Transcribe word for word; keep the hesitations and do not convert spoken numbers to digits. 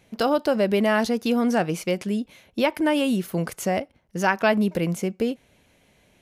tohoto webináře ti Honza vysvětlí, jak na její funkce, základní principy